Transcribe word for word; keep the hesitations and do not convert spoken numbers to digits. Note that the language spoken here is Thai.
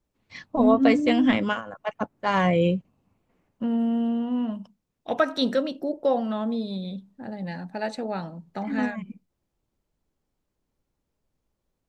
เพอืราะว่าไปเซี่ยงไฮ้ม มาแล้วประทับใจอืมอ๋อปักกิ่งก็มีกู้กงเนาะมีอะไรนะพระราชวังต้องใช่ห้าม